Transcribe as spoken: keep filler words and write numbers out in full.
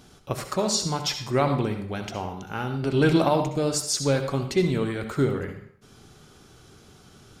Of course, much grumbling went on, and little outbursts were continually occurring.